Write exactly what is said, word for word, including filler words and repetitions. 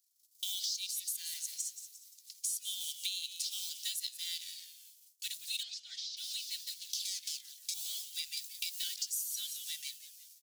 All shapes and sizes. Small, big, tall, doesn't matter. But if we don't start showing them that we care about all women and not just some women,